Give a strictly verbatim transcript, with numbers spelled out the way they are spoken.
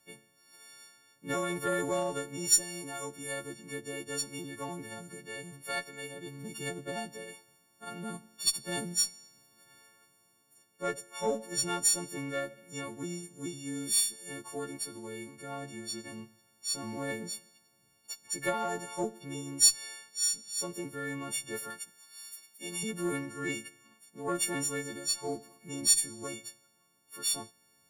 Knowing very well that me saying I hope you have a good day doesn't mean you're going to have a good day. In fact, it may not even make you have a bad day. I don't know, it depends. But hope is not something that, you know, we, we use according to the way God uses it in some ways. To God, hope means something very much different. In Hebrew and Greek, the word translated as hope means to wait for something.